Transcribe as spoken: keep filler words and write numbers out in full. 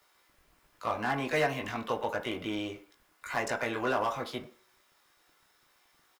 ก่อนหน้านี้ก็ยังเห็นทำตัวปกติดีใครจะไปรู้แหละว่าเขาคิด